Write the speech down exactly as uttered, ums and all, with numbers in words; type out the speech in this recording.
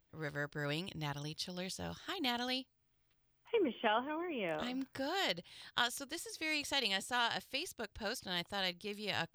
River Brewing, Natalie Cilurso. Hi, Natalie. Hey, Michelle. How are you? I'm good. Uh, so this is very exciting. I saw a Facebook post, and I thought I'd give you a